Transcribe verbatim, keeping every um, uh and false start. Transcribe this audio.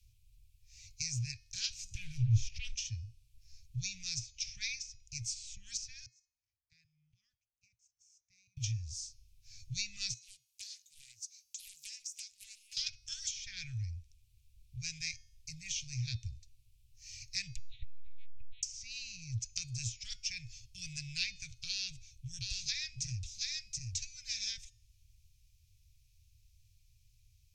is that after the destruction, we must trace its sources and mark its stages. We must look backwards to events that were not earth-shattering when they initially happened, and seeds of destruction on the ninth of Av were planted, planted two and a half